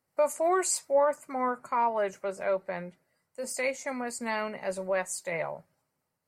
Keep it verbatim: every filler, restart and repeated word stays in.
Before Swarthmore College was opened, the station was known as Westdale.